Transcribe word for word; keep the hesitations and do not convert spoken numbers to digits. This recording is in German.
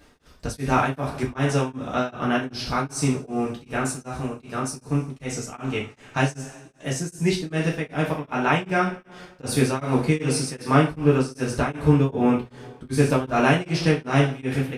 dass wir da einfach gemeinsam äh, an einem Strang ziehen und die ganzen Sachen und die ganzen Kundencases angehen. Heißt es, es ist nicht im Endeffekt einfach ein Alleingang, dass wir sagen, okay, das ist jetzt mein Kunde, das ist jetzt dein Kunde und du bist jetzt damit alleine gestellt. Nein, wir reflektieren